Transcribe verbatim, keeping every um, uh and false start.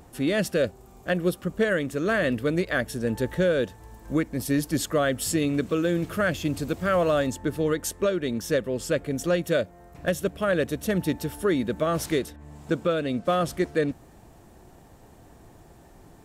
Fiesta and was preparing to land when the accident occurred. Witnesses described seeing the balloon crash into the power lines before exploding several seconds later as the pilot attempted to free the basket. The burning basket then